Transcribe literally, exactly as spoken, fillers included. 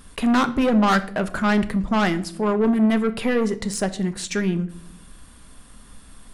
cannot be a mark of kind compliance, for a woman never carries it to such an extreme.